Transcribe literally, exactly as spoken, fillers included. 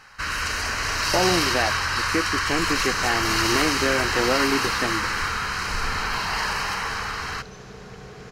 Following that, the ship returned to Japan and remained there until early December.